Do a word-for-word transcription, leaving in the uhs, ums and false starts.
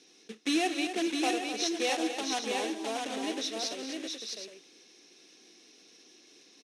Vier weken foar it ferstjerren fan har man waard er middeis.